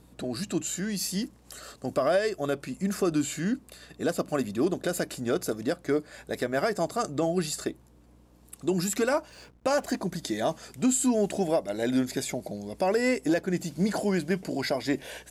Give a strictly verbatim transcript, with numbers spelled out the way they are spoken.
bouton juste au-dessus ici. Donc pareil, on appuie une fois dessus et là ça prend les vidéos. Donc là ça clignote, ça veut dire que la caméra est en train d'enregistrer. Donc jusque là, pas très compliqué, hein. Dessous on trouvera bah, la notification qu'on va parler, la connectique micro U S B pour recharger